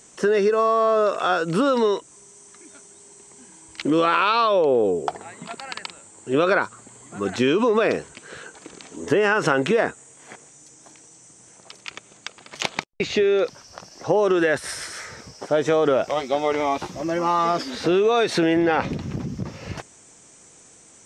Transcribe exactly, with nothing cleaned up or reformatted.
常広、あ、ズーム。うわお。今からです。今から。もう十分うまい。前半さん球や。最終ホールです。最終ホール。はい、頑張ります。頑張ります。すごいっす、みんな。